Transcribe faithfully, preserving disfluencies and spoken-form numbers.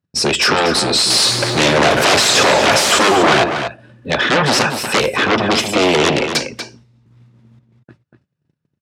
those trousers, you know, that vest top, vest format, you know, how does that fit? How do we feel in it?